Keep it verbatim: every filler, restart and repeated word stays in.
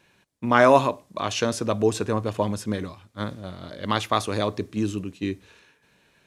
maior a chance da bolsa ter uma performance melhor, né? É mais fácil o real ter piso do que,